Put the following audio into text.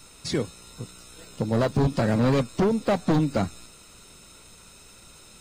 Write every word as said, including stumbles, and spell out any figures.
Tomó la punta, ganó de punta a punta.